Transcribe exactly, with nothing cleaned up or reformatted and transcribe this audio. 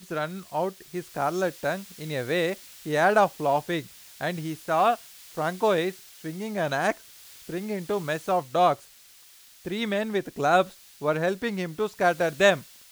run out his scarlet tongue in a way he had of laughing, and he saw Francois swinging an axe spring into a mess of dogs. Three men with clubs were helping him to scatter them.